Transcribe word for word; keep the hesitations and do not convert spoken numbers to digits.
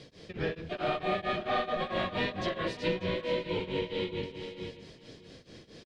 Without